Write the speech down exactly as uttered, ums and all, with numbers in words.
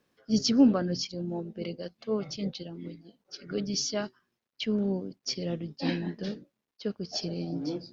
Iki kibumbano kiri mu mbere gato ukinjira mu kigo gishya cy'ubukerarugendo cyo ku Kirenge